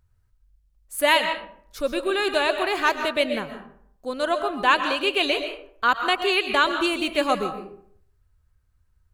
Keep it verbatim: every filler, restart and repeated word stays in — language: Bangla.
স্যার, ছবিগুলোই দয়া করে হাত দেবেন না। কোনো রকম দাগ লেগে গেলে আপনাকে এর দাম দিয়ে দিতে হবে।